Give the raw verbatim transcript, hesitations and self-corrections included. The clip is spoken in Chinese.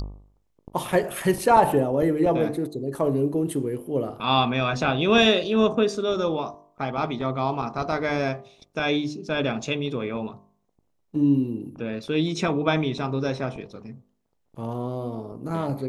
哦，还还下雪啊，我以为要么对就只能靠人工去维护了。啊，没有啊，下，因为因为惠斯勒的网海拔比较高嘛，它大概在一在两千米左右嘛，嗯，对，所以一千五百米以上都在下雪，昨天。哦，那对。这